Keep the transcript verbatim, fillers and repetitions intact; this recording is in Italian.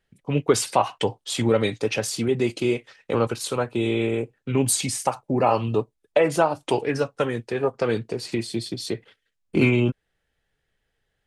comunque sfatto, sicuramente, cioè si vede che è una persona che non si sta curando. Esatto, esattamente, esattamente, sì, sì, sì, sì.